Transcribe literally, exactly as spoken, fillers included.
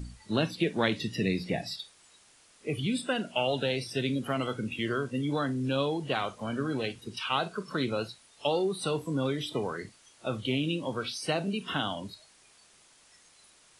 Let's get right to today's guest. If you spend all day sitting in front of a computer, then you are no doubt going to relate to Todd Kopriva's oh so familiar story of gaining over seventy pounds